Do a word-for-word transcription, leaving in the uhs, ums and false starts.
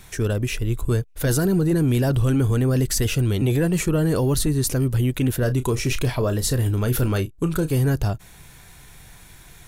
शुरा भी शरीक हुए। फैजान मदीना मिलाद हॉल में होने वाले एक सेशन में निगरान शुरा ने ओवरसीज इस्लामी भाइयों की इनफरादी कोशिश के हवाले से रहनुमाई फरमाई। उनका कहना था